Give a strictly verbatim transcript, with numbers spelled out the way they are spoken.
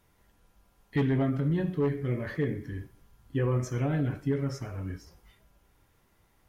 El levantamiento es para la gente, y avanzará en las tierras árabes.